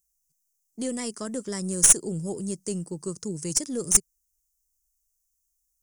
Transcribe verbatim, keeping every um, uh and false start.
Điều này có được là nhờ sự ủng hộ nhiệt tình của cược thủ về chất lượng dịch